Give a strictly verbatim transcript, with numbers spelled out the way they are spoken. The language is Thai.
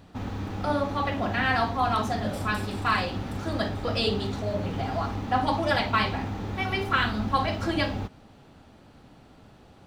เออพอเป็นหัวหน้าแล้วพอเราเสนอความคิดไปคือเหมือนตัวเองมีโทงอยู่แล้วอะแล้วพอพูดอะไรไปแบบไม่ไม่ฟังพอไม่คือยัง